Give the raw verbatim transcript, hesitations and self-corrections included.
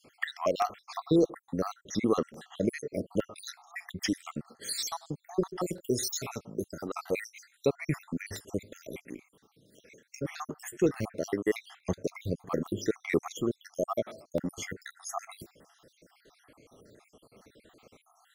अपना जीवन हमें अपना जीवन संपूर्ण के साथ बिताना है, तभी हमें कर पाएंगे। हम इसको नहीं पाएंगे और तभी हम परमेश्वर के वचन का परमेश्वर के साथ